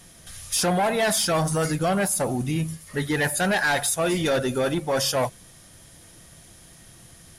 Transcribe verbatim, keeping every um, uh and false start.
شماری از شاهزادگان سعودی به گرفتن عکسهای یادگاری با شاه